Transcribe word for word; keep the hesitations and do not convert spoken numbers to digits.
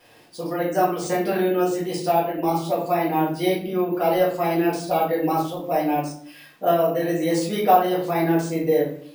So for example, Central University started Master of Fine Arts, J K U College of Fine Arts started Master of Fine Arts, uh, there is S V College of Fine Arts is there.